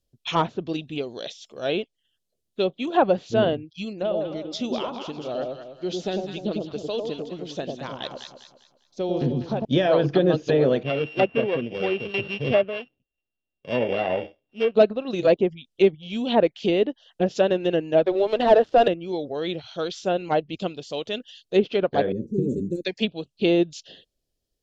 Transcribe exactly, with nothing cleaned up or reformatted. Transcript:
possibly be a risk, right? So if you have a son, you know your two options are your son becomes the Sultan or your son dies. So yeah, I was gonna say like how like they were poisoning each other. Oh wow. Like literally, like if if you had a kid, a son, and then another woman had a son, and you were worried her son might become the Sultan, they straight up like poisoned other people's kids.